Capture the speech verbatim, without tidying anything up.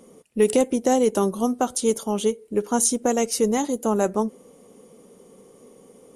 Le capital est en grande partie étranger, le principal actionnaire étant la banque.